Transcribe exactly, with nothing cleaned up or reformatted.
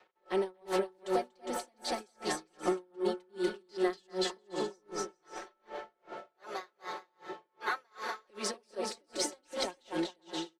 and are offering twenty percent discount on all Meet International schools. There is also a two percent reduction